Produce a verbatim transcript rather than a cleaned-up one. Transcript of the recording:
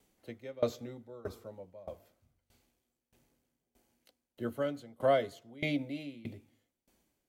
to give us new birth from above. Dear friends in Christ, we need